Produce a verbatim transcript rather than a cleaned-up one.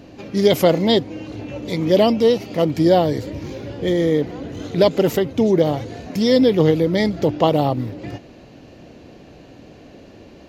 y de Fernet en grandes cantidades. Eh, la prefectura tiene los elementos para